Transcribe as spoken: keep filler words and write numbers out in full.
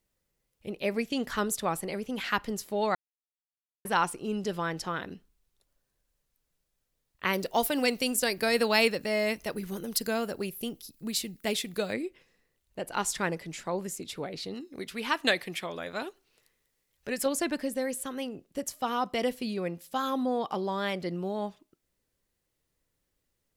And everything comes to us and everything happens for us in divine time. And often when things don't go the way that they're that we want them to go, that we think we should they should go, that's us trying to control the situation, which we have no control over. But it's also because there is something that's far better for you and far more aligned and more